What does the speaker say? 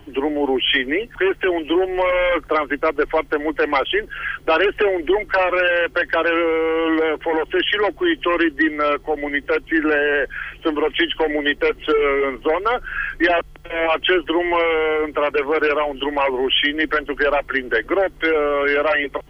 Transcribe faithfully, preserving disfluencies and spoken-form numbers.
drumul Rușinii. Este un drum uh, tranzitat de foarte multe mașini, dar este un drum care, pe care îl folosesc și locuitorii din uh, comunitățile, sunt vreo cinci comunități uh, în zonă, iar uh, acest drum, uh, într-adevăr, era un drum al rușinii, pentru că era plin de gropi, uh, era intrat